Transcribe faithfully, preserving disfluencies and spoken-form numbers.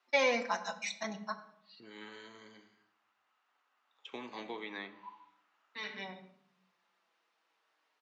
때가 다 비슷하니까. 음, 좋은 방법이네. 응, 응.